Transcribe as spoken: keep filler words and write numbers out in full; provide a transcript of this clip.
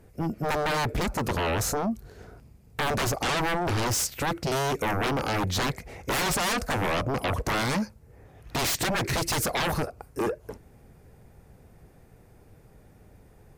eine neue Platte draußen und das Album heißt Strictly One-Eye Jack. Er ist alt geworden, auch da. Die Stimme kriegt jetzt auch... Äh,